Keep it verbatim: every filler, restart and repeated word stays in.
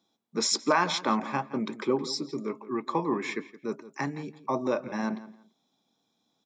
The splashdown happened closer to the recovery ship than any other man.